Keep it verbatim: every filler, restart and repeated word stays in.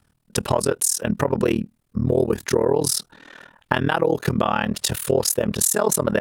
deposits and probably more withdrawals. And that all combined to force them to sell some of their